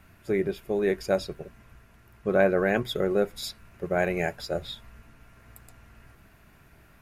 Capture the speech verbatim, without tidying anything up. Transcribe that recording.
fleet is fully accessible, with either ramps or lifts providing access.